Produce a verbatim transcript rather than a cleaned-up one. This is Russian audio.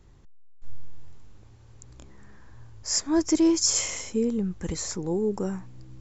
смотреть фильм прислуга